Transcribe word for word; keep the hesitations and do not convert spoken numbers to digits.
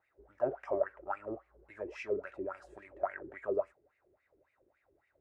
that tower will not even show that it was fully wired because of